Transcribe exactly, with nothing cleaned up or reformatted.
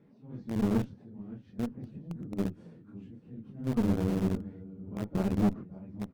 Excusez-moi, excusez-moi, je suis impressionné que quand j'ai quelqu'un, euh, moi, par exemple, par exemple,